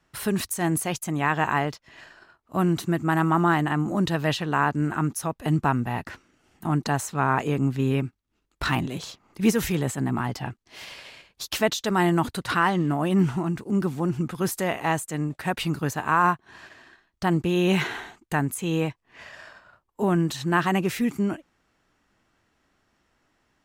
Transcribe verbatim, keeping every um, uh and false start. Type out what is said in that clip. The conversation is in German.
fünfzehn, sechzehn Jahre alt und mit meiner Mama in einem Unterwäscheladen am Zopp in Bamberg. Und das war irgendwie peinlich, wie so vieles in dem Alter. Ich quetschte meine noch total neuen und ungewohnten Brüste erst in Körbchengröße A, dann B, dann C. Und nach einer gefühlten